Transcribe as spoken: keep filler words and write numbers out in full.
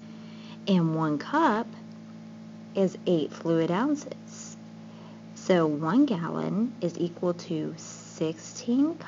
and one cup is eight fluid ounces. So one gallon is equal to sixteen